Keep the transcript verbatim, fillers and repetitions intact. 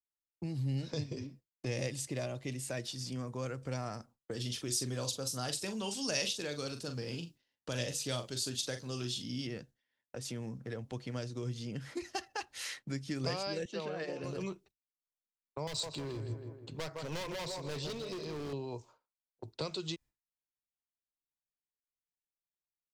Uhum, uhum. É, eles criaram aquele sitezinho agora pra, pra gente conhecer melhor os personagens. Tem um novo Lester agora também. Parece que é uma pessoa de tecnologia. Assim, um- ele é um pouquinho mais gordinho do que o Lester. Ah, O Lester então, já eu, era, eu né? não- nossa, que, que bacana. No- Nossa, imagine o, o tanto de